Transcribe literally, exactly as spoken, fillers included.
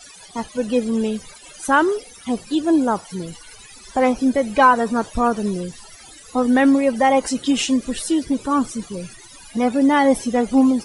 have forgiven me. Some have even loved me. But I think that God has not pardoned me, for the memory of that execution pursues me constantly, and every night I see that woman's